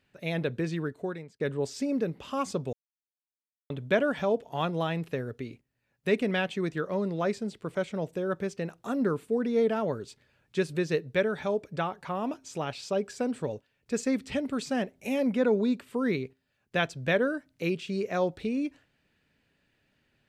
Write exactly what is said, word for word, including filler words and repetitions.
and a busy recording schedule seemed impossible, BetterHelp Online Therapy. They can match you with your own licensed professional therapist in under forty-eight hours. Just visit betterhelp.com slash psychcentral to save ten percent and get a week free. That's better, H E L P